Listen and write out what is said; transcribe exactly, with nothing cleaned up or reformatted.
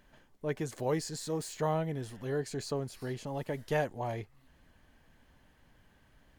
like his voice is so strong and his lyrics are so inspirational. Like I get why